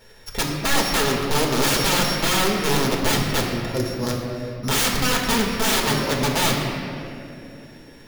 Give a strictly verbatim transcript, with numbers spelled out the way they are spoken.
coastline.